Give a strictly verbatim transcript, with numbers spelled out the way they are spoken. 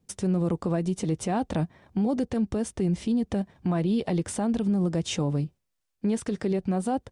руководителя театра моды Темпеста Инфинита Марии Александровны Логачевой. Несколько лет назад